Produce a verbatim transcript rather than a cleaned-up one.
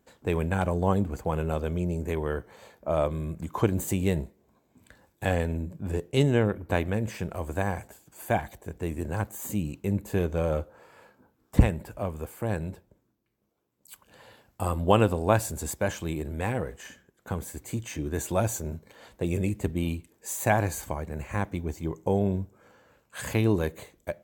They were not aligned with one another, meaning they were um, you couldn't see in. And the inner dimension of that fact that they did not see into the tent of the friend, um, one of the lessons, especially in marriage, comes to teach you this lesson that you need to be satisfied and happy with your own chelik